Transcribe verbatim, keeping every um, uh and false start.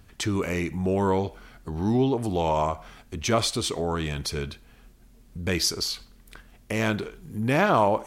to a moral, rule of law, justice-oriented basis. And now